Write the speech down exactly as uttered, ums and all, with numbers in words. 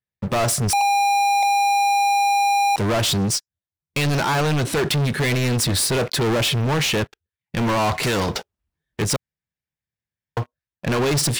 bus and the Russians, and an island with thirteen Ukrainians who stood up to a Russian warship and were all killed. It's and a waste of